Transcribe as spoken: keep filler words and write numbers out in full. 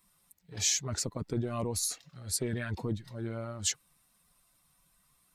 és megszakadt egy olyan rossz szériánk, hogy, hogy